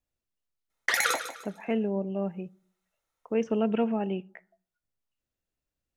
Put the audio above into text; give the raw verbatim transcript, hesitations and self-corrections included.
طب حلو والله. كويس والله، برافو عليك.